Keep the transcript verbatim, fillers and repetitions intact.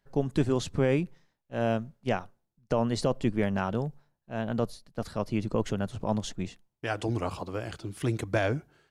komt te veel spray, uh, ja, dan is dat natuurlijk weer een nadeel. Uh, en dat, dat geldt hier natuurlijk ook zo, net als op andere circuits. Ja, donderdag hadden we echt een flinke bui.